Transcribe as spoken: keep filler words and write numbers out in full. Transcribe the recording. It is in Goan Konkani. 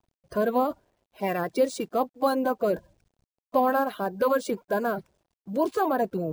थर्व, हेरांचेर शिंकप बंद कर. तोंडार हात दवर शिंकतना. बुरसो मरे तूं.